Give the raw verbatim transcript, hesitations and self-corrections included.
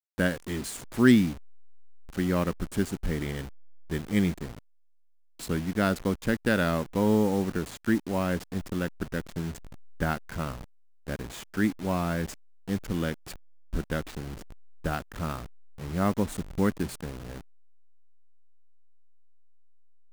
that is free for y'all to participate in than anything. So you guys go check that out. Go over to streetwise intellect productions dot com. That is streetwise intellect productions dot com. And y'all go support this thing, man.